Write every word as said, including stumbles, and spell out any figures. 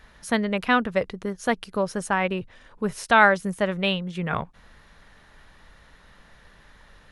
Send an account of it to the Psychical Society with stars instead of names, you know.